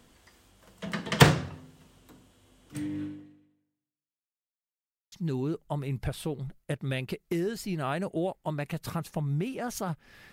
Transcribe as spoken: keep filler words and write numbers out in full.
Noget om en person, at man kan æde sine egne ord, og man kan transformere sig